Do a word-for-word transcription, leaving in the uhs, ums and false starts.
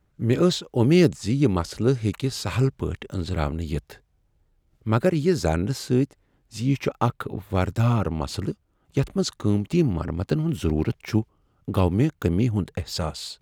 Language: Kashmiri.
مےٚ ٲس امید ز یہ مسلہٕ ہیٚکہ سہل پٲٹھۍ أنزراونہٕ یتھ، مگر یہ زاننہٕ سۭتۍ ز یہ چھ اکھ وردار مسلہٕ یتھ منٛز قیمتی مرمتن ہنٛد ضرورت چھ، گوٚو مےٚ کٔمی ہنٛد احساس۔